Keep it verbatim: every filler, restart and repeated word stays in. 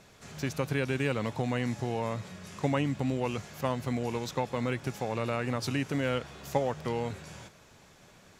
sista tredjedelen och komma in på, komma in på mål, framför mål och skapa de riktigt farliga lägena. Så lite mer fart och